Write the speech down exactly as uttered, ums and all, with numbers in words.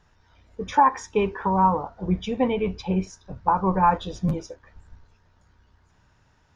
The tracks gave Kerala a rejuvenated taste of Baburaj's music.